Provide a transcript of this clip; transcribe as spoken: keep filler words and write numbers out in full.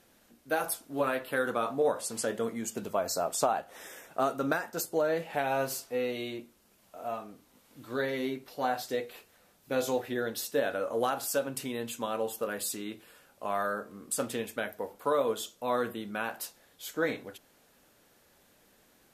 that's what I cared about more, since I don't use the device outside. Uh, the matte display has a um, gray plastic bezel here instead. A, a lot of seventeen inch models that I see are, seventeen inch MacBook Pros are the matte screen, which